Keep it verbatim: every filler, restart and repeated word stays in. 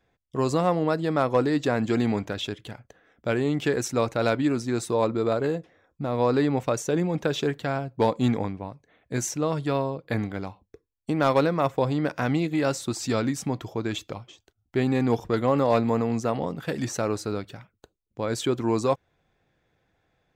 روزا هم اومد یه مقاله جنجالی منتشر کرد. برای اینکه اصلاح طلبی رو زیر سوال ببره، مقاله مفصلی منتشر کرد با این عنوان: اصلاح یا انقلاب. این مقاله مفاهیم عمیقی از سوسیالیسم رو تو خودش داشت. بین نخبگان آلمان اون زمان خیلی سر و صدا کرد. باعث شد روزا